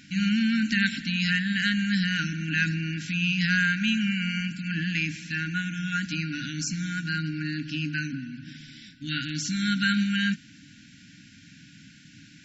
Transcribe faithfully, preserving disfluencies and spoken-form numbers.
من تحتها الأنهار لهم فيها من كل الثمرات وأصابه الكبر وأصابه